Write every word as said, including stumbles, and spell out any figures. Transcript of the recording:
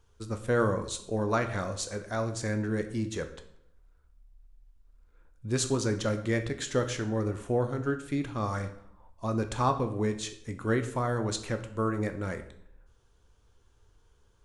The Pharos, or Lighthouse, at Alexandria, Egypt. This was a gigantic structure more than four hundred feet high, on the top of which a great fire was kept burning at night.